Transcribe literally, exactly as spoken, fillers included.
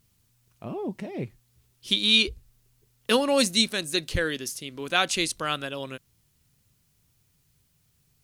Oh, okay. He Illinois' defense did carry this team, but without Chase Brown, that Illinois